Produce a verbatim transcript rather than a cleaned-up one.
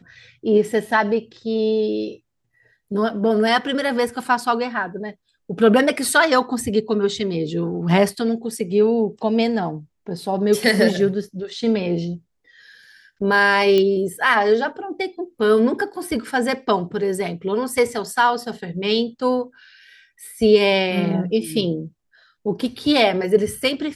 E você sabe que. Não, é- bom, não é a primeira vez que eu faço algo errado, né? O problema é que só eu consegui comer o shimeji, o resto não conseguiu comer, não. O pessoal meio que fugiu do, do shimeji. Mas, ah, eu já aprontei com pão. Eu nunca consigo fazer pão, por exemplo. Eu não sei se é o sal, se é o fermento, se é, Hum. enfim, o que que é, mas ele sempre